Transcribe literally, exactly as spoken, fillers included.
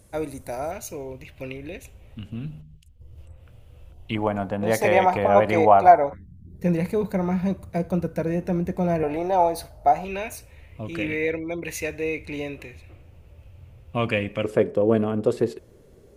habilitadas o disponibles. Uh-huh. Y bueno, tendría que, que averiguar. Que, claro, tendrías que buscar más, a, a contactar directamente con la aerolínea o en sus páginas okay. y ver membresías de clientes. Ok, perfecto. Bueno, entonces